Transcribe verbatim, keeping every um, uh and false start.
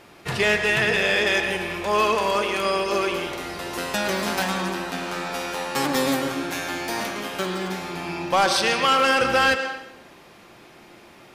Kederim oy oy, başım alır da